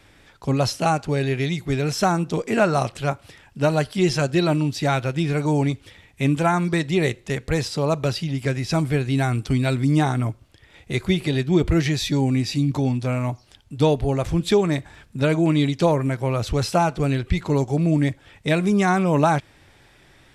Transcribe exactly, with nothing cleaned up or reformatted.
con la statua e le reliquie del santo, e dall'altra dalla chiesa dell'Annunziata di Dragoni, entrambe dirette presso la Basilica di San Ferdinando in Alvignano. È qui che le due processioni si incontrano. Dopo la funzione, Dragoni ritorna con la sua statua nel piccolo comune e Alvignano lascia